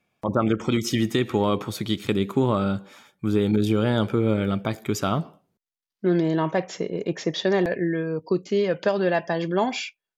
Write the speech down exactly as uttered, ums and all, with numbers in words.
En termes de productivité, pour, pour ceux qui créent des cours, euh, vous avez mesuré un peu l'impact que ça a ? Non, mais l'impact, c'est exceptionnel. Le côté peur de la page blanche,